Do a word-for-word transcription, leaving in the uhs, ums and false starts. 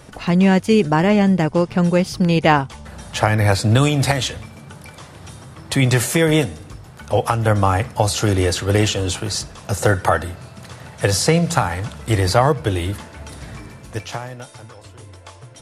관여하지 말아야 한다고 경고했습니다. China has no intention to interfere in or undermine Australia's relations with a third party. At the same time, it is our belief that China and